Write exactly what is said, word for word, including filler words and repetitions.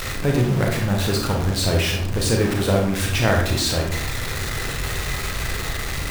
They didn't recognise it as compensation. They said it was only for charity's sake.